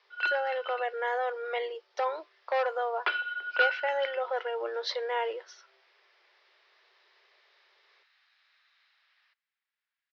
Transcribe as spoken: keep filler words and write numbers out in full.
del gobernador Melitón Córdoba, jefe de los revolucionarios.